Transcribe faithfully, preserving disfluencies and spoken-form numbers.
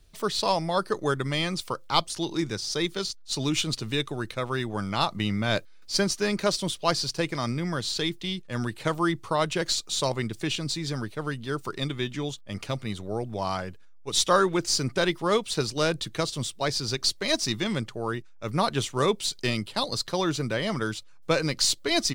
foresaw a market where demands for absolutely the safest solutions to vehicle recovery were not being met. Since then, Custom Splice has taken on numerous safety and recovery projects, solving deficiencies in recovery gear for individuals and companies worldwide. What started with synthetic ropes has led to Custom Splice's expansive inventory of not just ropes in countless colors and diameters, but an expansive